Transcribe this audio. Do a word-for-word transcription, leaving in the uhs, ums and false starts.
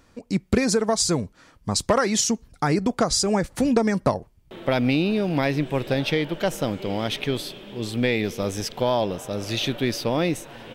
e preservação. Mas para isso, a educação é fundamental. Para mim, o mais importante é a educação. Então, acho que os, os meios, as escolas, as instituições